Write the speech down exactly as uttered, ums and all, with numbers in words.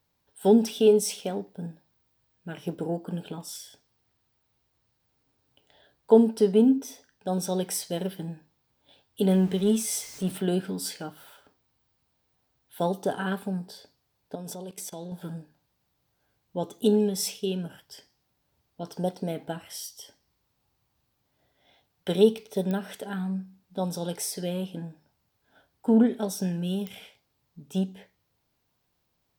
vond geen schelpen, maar gebroken glas. Komt de wind, dan zal ik zwerven, in een bries die vleugels gaf. Valt de avond, dan zal ik zalven, wat in me schemert, wat met mij barst. Breekt de nacht aan, dan zal ik zwijgen, koel als een meer, diep